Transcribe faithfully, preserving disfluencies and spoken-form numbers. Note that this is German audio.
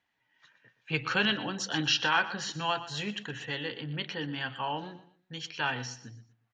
Wir können uns ein starkes Nord-Süd-Gefälle im Mittelmeerraum nicht leisten.